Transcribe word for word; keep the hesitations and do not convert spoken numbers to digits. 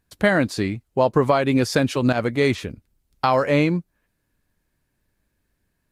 transparency while providing essential navigation. Our aim?